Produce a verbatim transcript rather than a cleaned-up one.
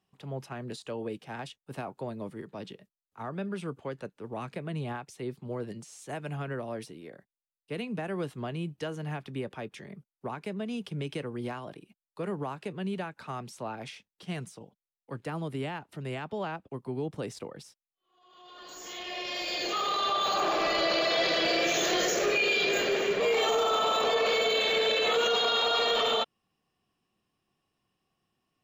optimal time to stow away cash without going over your budget. Our members report that the Rocket Money app saved more than seven hundred dollars a year. Getting better with money doesn't have to be a pipe dream. Rocket Money can make it a reality. Go to rocketmoney.com slash cancel or download the app from the Apple app or Google Play stores.